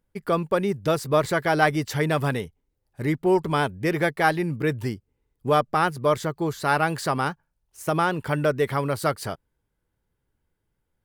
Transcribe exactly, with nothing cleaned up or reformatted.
Company दस वर्षका लागि छैन भने, रिपोर्टमा 'दीर्घकालीन वृद्धि' वा पाँच वर्षको सारांशमा समान खण्ड देखाउन सक्छ।